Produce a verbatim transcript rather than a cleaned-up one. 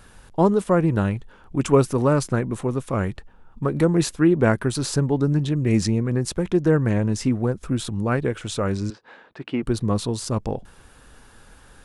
On the Friday night, which was the last night before the fight, Montgomery's three backers assembled in the gymnasium and inspected their man as he went through some light exercises to keep his muscles supple.